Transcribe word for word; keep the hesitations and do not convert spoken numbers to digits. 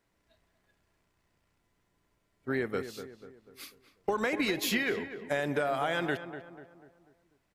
Three of us. Or maybe it's you, and uh, I understand.